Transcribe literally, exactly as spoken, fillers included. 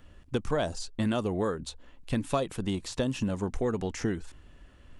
The press, in other words, can fight for the extension of reportable truth.